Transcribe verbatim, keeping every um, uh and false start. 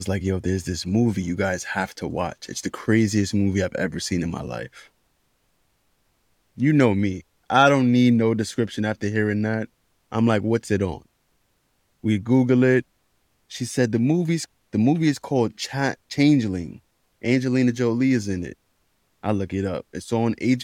was like, yo, there's this movie you guys have to watch. It's the craziest movie I've ever seen in my life. You know me. I don't need no description after hearing that. I'm like, what's it on? We Google it. She said the movie's the movie is called Ch- Changeling. Angelina Jolie is in it. I look it up. It's on H